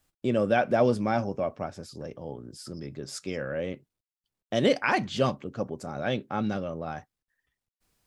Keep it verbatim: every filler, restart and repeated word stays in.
you know, that that was my whole thought process. Like, oh, this is gonna be a good scare, right? And it, I jumped a couple times. I I'm not gonna lie.